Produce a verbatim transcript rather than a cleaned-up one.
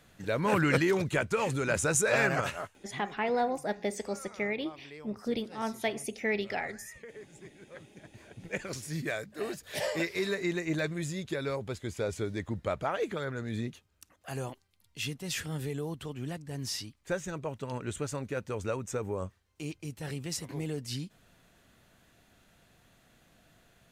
Évidemment, le Léon quatorze de la S A C E M. Have high levels of physical security, including on-site security guards. Merci à tous. Et, et, la, et, la, et la musique alors, parce que ça se découpe pas pareil quand même la musique. Alors, j'étais sur un vélo autour du lac d'Annecy. Ça c'est important, le soixante-quatorze, la Haute-Savoie. Et est arrivée cette mélodie.